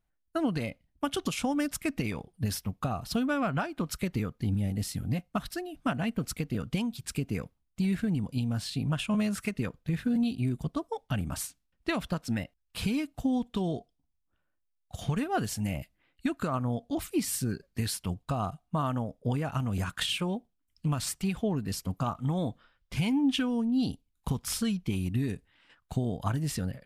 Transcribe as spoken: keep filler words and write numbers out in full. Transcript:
なので、まあ、ちょっと照明つけてよですとか、そういう場合はライトつけてよって意味合いですよね。まあ、普通に、まあ、ライトつけてよ、電気つけてよっていうふうにも言いますし、まあ、照明つけてよというふうに言うこともあります。では二つ目、蛍光灯。これはですね、よくあの、オフィスですとか、まあ、あの、親、あの、役所、まあ、シティホールですとかの天井にこうついている、こう、あれですよね、